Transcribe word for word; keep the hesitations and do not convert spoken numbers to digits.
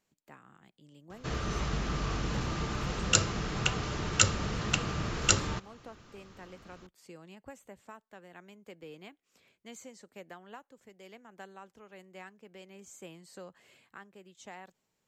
in lingua inglese, molto attenta alle traduzioni, e questa è fatta veramente bene, nel senso che da un lato fedele ma dall'altro rende anche bene il senso anche di certi